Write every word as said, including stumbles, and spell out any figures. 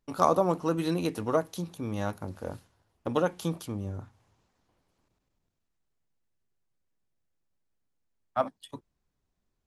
Kanka adam akıllı birini getir. Burak King kim ya kanka? Ya Burak King kim ya? Abi çok